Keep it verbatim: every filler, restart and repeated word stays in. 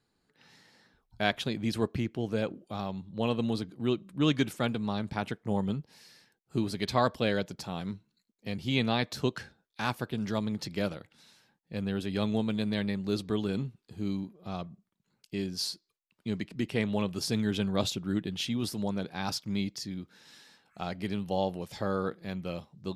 Actually, these were people that um, one of them was a really, really good friend of mine, Patrick Norman, who was a guitar player at the time. And he and I took African drumming together. And there was a young woman in there named Liz Berlin, who uh, is, you know, be- became one of the singers in Rusted Root. And she was the one that asked me to uh, get involved with her and the, the